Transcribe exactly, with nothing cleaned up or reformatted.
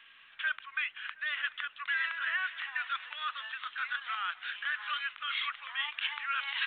came to me. They have come to me and said, Jesus, the force of Jesus Christ. That song is not good for me. You have